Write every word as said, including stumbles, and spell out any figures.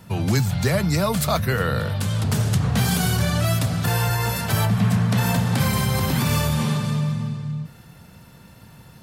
with Danielle Tucker.